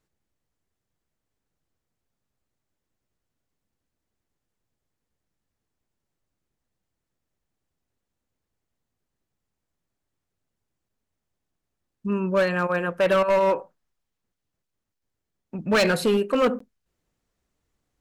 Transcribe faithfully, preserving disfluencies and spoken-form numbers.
Mm, Bueno, bueno, pero bueno, sí, como